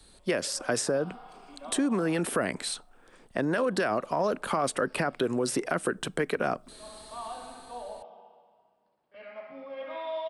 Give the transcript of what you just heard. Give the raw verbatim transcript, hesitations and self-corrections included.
Yes, I said, two million francs. And no doubt all it cost our captain was the effort to pick it up.